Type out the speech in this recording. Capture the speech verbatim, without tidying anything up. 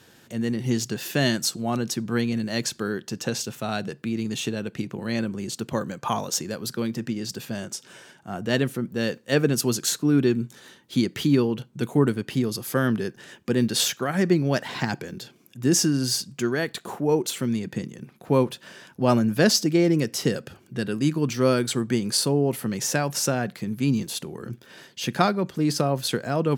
and then in his defense wanted to bring in an expert to testify that beating the shit out of people randomly is department policy. That was going to be his defense. Uh, that inf- that evidence was excluded. He appealed. The Court of Appeals affirmed it. But in describing what happened, this is direct quotes from the opinion. Quote, while investigating a tip that illegal drugs were being sold from a South Side convenience store, Chicago police officer Aldo